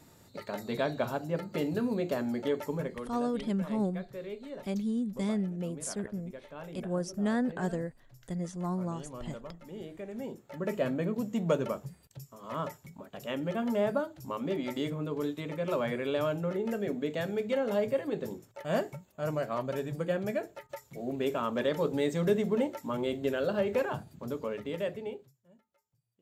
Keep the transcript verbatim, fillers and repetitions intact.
followed him home, and he then made certain it was none other than his long-lost pet.